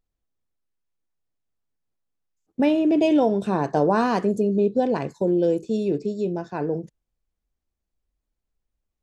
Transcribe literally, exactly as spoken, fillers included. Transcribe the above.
ไม่ไม่ได้ลงค่ะแต่ว่าจริงๆมีเพื่อนหลายคนเลยที่อยู่ที่ยิมอะค่ะลง